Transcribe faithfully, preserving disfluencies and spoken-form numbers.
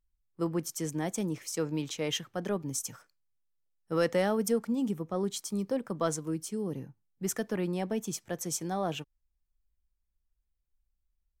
Вы будете знать о них все в мельчайших подробностях. В этой аудиокниге вы получите не только базовую теорию, без которой не обойтись в процессе налаживания,